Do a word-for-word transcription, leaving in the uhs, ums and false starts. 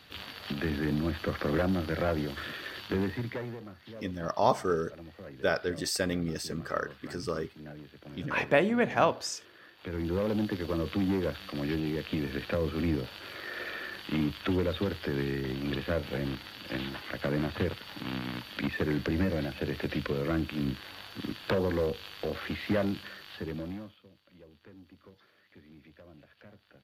desde nuestros programas de radio. In their offer that they're just sending me a SIM card because, like, you know, I bet you it helps. Pero indudablemente que cuando tú llegas, como yo llegué aquí desde Estados Unidos y tuve la suerte de ingresar en, en la cadena SER y, y ser el primero en hacer este tipo de ranking, todo lo oficial, ceremonioso y auténtico que significaban las cartas.